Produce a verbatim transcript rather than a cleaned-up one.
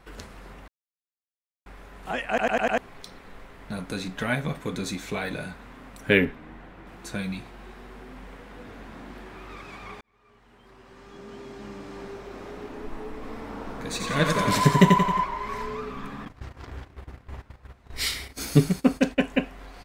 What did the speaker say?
I, I, I, I... Now, does he drive up or does he fly there? Who? Tony. Guess he drives there.